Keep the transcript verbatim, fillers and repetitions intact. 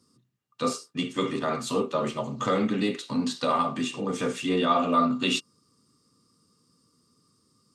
Das liegt wirklich lange zurück. Da habe ich noch in Köln gelebt und da habe ich ungefähr vier Jahre lang richtig